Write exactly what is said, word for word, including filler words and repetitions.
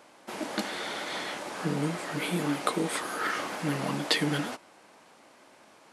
Remove from healing cool for only one to two minutes.